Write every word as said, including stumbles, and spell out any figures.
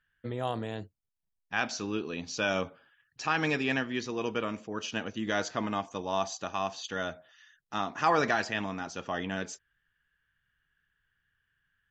Me on, man. Absolutely. So timing of the interview is a little bit unfortunate with you guys coming off the loss to Hofstra. Um, how are the guys handling that so far? You know, it's